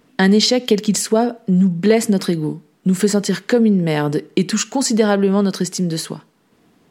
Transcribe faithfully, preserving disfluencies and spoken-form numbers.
Un échec, quel qu'il soit, nous blesse notre ego, nous fait sentir comme une merde et touche considérablement notre estime de soi.